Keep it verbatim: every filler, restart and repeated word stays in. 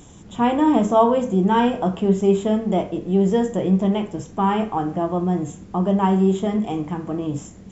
China has always denied accusation that it uses the Internet to spy on governments organisation and companies